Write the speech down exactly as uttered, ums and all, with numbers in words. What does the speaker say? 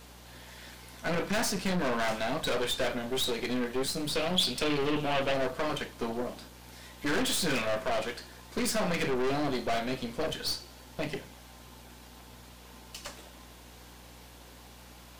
I'm going to pass the camera around now to other staff members so they can introduce themselves and tell you a little more about our project, The World. If you're interested in our project, please help make it a reality by making pledges. Thank you.